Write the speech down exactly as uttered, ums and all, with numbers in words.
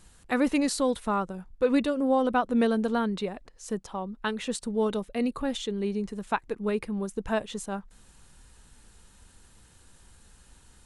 "Everything is sold, father, but we don't know all about the mill and the land yet," said Tom, anxious to ward off any question leading to the fact that Wakem was the purchaser.